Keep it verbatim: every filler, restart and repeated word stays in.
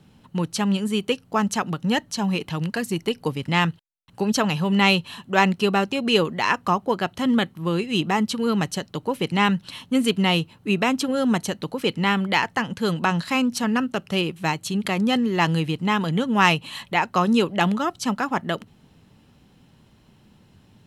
một trong những di tích quan trọng bậc nhất trong hệ thống các di tích của Việt Nam. Cũng trong ngày hôm nay, đoàn kiều bào tiêu biểu đã có cuộc gặp thân mật với Ủy ban Trung ương Mặt trận Tổ quốc Việt Nam. Nhân dịp này, Ủy ban Trung ương Mặt trận Tổ quốc Việt Nam đã tặng thưởng bằng khen cho năm tập thể và chín cá nhân là người Việt Nam ở nước ngoài đã có nhiều đóng góp trong các hoạt động